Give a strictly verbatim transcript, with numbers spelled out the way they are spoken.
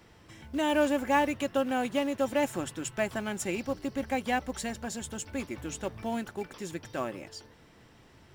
Νεαρό ζευγάρι και το νεογέννητο βρέφος τους πέθαναν σε ύποπτη πυρκαγιά που ξέσπασε στο σπίτι τους στο Point Cook της Βικτόριας.